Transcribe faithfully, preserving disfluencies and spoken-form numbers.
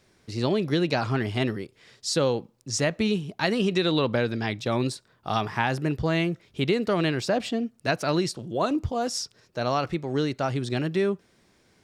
He's only really got Hunter Henry. So Zeppy, I think he did a little better than Mac Jones um, has been playing. He didn't throw an interception. That's at least one plus that a lot of people really thought he was going to do.